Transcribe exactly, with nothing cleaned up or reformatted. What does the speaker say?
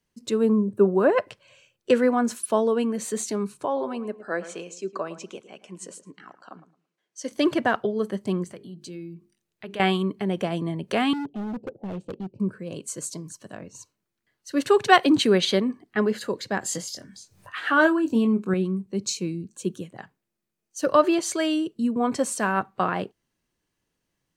doing the work, everyone's following the system, following the process, you're going to get that consistent outcome. So think about all of the things that you do again and again and again, and look at ways that you can create systems for those. So we've talked about intuition and we've talked about systems. But how do we then bring the two together? So obviously you want to start by